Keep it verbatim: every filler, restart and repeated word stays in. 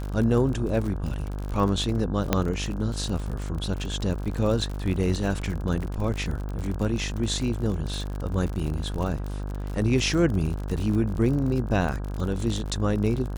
unknown to everybody, promising that my honor should not suffer from such a step because, three days after my departure, everybody should receive notice of my being his wife. And he assured me that he would bring me back on a visit to my native